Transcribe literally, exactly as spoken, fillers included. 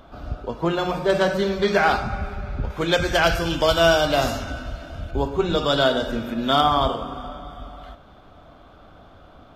وكل محدثة بدعة وكل بدعة ضلالة وكل ضلالة في النار.